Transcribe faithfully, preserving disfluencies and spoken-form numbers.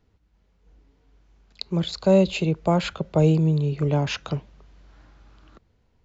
морская черепашка по имени юляшка